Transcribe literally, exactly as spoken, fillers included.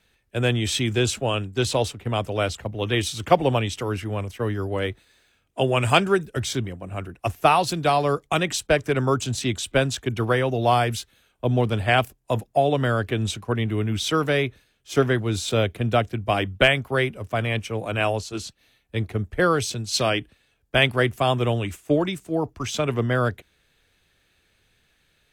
And then you see this one. This also came out the last couple of days. There's a couple of money stories we want to throw your way. A one hundred, excuse me, a one hundred, a thousand dollar unexpected emergency expense could derail the lives of more than half of all Americans, according to a new survey. Survey was uh, conducted by Bankrate, a financial analysis and comparison site. Bankrate found that only forty-four percent of Americans